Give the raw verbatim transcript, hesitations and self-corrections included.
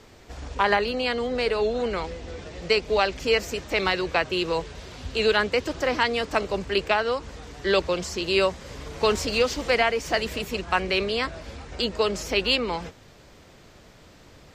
a la línea número uno de cualquier sistema educativo. Y durante estos tres años tan complicados lo consiguió. Consiguió superar esa difícil pandemia y conseguimos